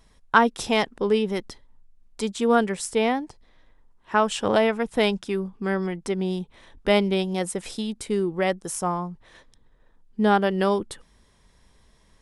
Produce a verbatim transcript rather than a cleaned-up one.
I can't believe it. Did you understand? How shall I ever thank you, murmured Demi, bending as if he too read the song. Not a note